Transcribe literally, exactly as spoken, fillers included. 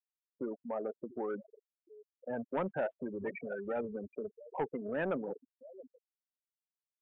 through my list of words, and one passed through the dictionary rather than sort of poking randomly.